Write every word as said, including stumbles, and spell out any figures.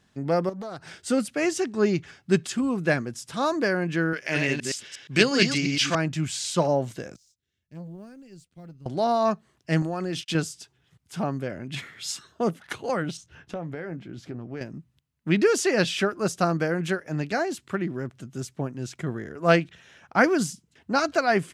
Blah, blah, blah. So it's basically the two of them. It's Tom Berenger and, and it's Billy Dee trying to solve this. And one is part of the law, and one is just Tom Berenger. So, of course, Tom Berenger is going to win. We do see a shirtless Tom Berenger, and the guy's pretty ripped at this point in his career. Like, I was, not that I've